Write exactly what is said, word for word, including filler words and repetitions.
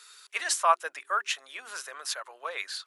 It is thought that the urchin uses them in several ways.